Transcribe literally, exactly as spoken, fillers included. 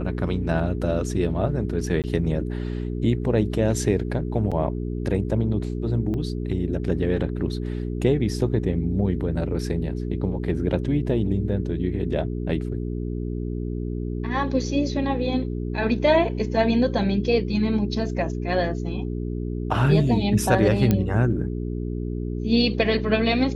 para caminatas y demás, entonces se ve genial. Y por ahí queda cerca, como a treinta minutos en bus, eh, la playa de Veracruz, que he visto que tiene muy buenas reseñas y como que es gratuita y linda, entonces yo dije, ya, ahí fue. Ah, pues sí, suena bien. Ahorita estaba viendo también que tiene muchas cascadas, ¿eh? Sería Ay, también estaría padre. genial. Sí, pero el problema es